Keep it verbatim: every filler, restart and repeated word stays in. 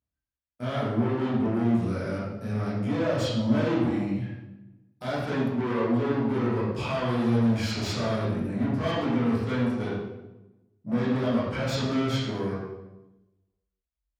I really believe that, and I guess maybe I think we're a little bit of a Pollyannish society. Now, you're probably going to think that maybe I'm a pessimist or